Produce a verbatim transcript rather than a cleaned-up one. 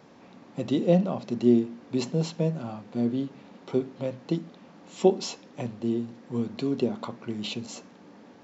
at the end of the day businessmen are very pragmatic folks and they will do their calculations